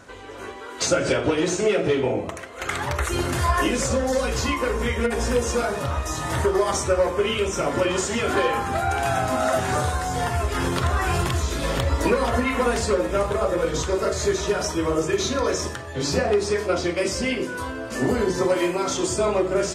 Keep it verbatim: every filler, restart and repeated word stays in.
Кстати, аплодисменты ему. И снова тигр превратился в классного принца. Аплодисменты. Ну а три поросенка обрадовались, что так все счастливо разрешилось. Взяли всех наших гостей, вызвали нашу самую красивую